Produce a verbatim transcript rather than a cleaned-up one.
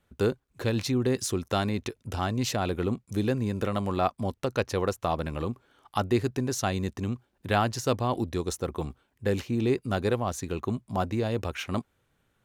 ഖൽജിയുടെ sultanate ധാന്യശാലകളും വിലനിയന്ത്രണമുള്ള മൊത്തക്കച്ചവട സ്ഥാപനങ്ങളും അദ്ദേഹത്തിന്റെ സൈന്യത്തിനും രാജസഭാ ഉദ്യോഗസ്ഥർക്കും ഡൽഹിയിലെ നഗരവാസികൾക്കും മതിയായ ഭക്ഷണം